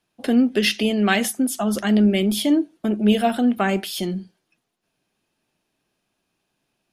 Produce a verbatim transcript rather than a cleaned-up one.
Gruppen bestehen meistens aus einem Männchen und mehreren Weibchen.